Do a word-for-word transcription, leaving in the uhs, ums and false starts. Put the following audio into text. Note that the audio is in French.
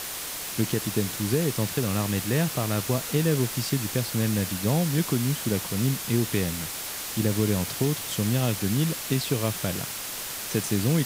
Le capitaine Touzet est entré dans l'armée de l'air par la voie élève-officier du personnel navigant, mieux connu sous l'acronyme E O P N. Il a volé entre autres sur Mirage deux mille et sur Rafale. Cette saison, il